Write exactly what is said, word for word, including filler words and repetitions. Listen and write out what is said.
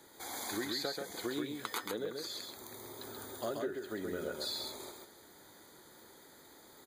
Three seconds, three minutes, under three minutes.